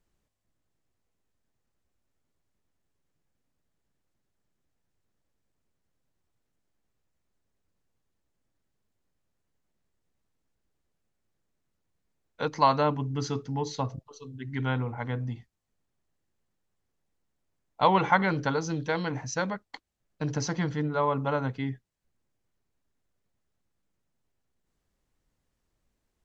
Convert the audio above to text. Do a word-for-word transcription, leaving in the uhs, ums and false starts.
اطلع ده بتبسط، بص هتتبسط بالجبال والحاجات دي. اول حاجه انت لازم تعمل حسابك، انت ساكن فين الاول، بلدك ايه؟